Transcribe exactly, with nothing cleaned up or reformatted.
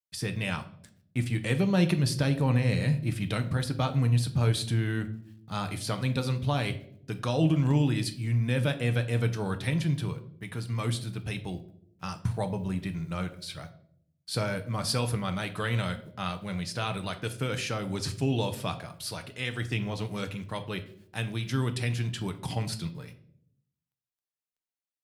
He said, now, if you ever make a mistake on air, if you don't press a button when you're supposed to, uh, if something doesn't play, the golden rule is you never, ever, ever draw attention to it because most of the people uh, probably didn't notice, right? So myself and my mate Greeno, uh, when we started, like the first show was full of fuck-ups. Like everything wasn't working properly and we drew attention to it constantly.